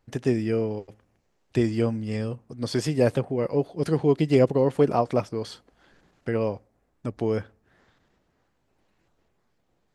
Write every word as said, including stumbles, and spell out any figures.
¿Te te dio, te dio miedo? No sé si ya este jugar. o- otro juego que llegué a probar fue el Outlast dos, pero no pude.